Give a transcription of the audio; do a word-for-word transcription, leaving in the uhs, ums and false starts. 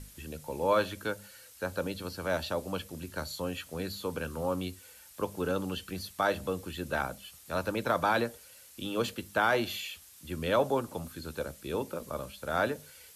ginecológica. Certamente você vai achar algumas publicações com esse sobrenome procurando nos principais bancos de dados. Ela também trabalha em hospitais de Melbourne como fisioterapeuta, lá na Austrália,